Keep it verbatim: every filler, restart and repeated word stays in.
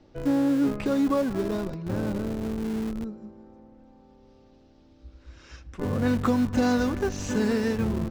que hoy volver a bailar. Pon el contador a cero,